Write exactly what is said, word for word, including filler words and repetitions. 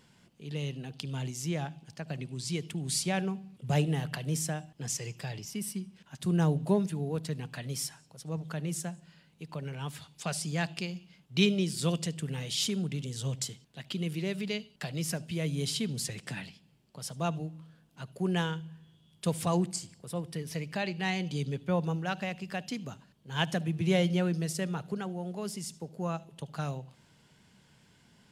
Ile nakimalizia nataka niguzie tu uhusiano baina ya kanisa na serikali. Sisi hatuna ugomvi wowote na kanisa, kwa sababu kanisa iko na nafasi yake. Dini zote tunaheshimu dini zote, lakini vile vile kanisa pia iheshimu serikali, kwa sababu hakuna tofauti, kwa sababu serikali naye ndiye imepewa mamlaka ya kikatiba, na hata Biblia yenyewe imesema hakuna uongozi isipokuwa utokao